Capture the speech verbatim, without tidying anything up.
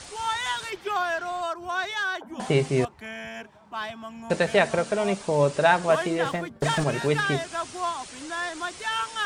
Sí, sí. Yo te decía, creo que el único trapo así decente es como el whisky.